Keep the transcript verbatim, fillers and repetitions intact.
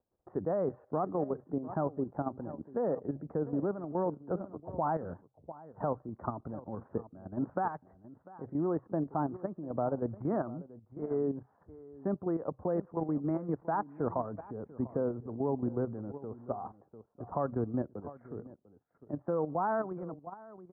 today struggle with being healthy, competent, and fit is because we live in a world that doesn't require healthy, competent, or fit men. In fact, if you really spend time thinking about it, a gym is simply a place where we manufacture hardship because the world we lived in is so soft. It's hard to admit, but it's true. And so why are we going to